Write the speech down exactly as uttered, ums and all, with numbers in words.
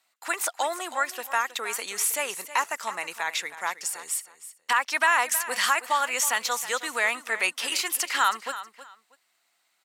Quince only works with factories that use safe and ethical manufacturing practices. Pack your bags with high-quality essentials you'll be wearing for vacations to come with